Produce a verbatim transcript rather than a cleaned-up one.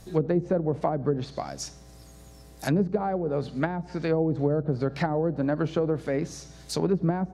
what they said were five British spies. And this guy with those masks that they always wear because they're cowards and never show their face. So with this mask